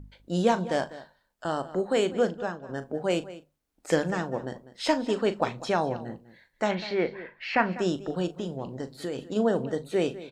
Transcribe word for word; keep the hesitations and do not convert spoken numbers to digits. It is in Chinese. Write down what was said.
一样的，呃，不会论断我们，不会责难我们，上帝会管教我们，但是上帝不会定我们的罪，因为我们的罪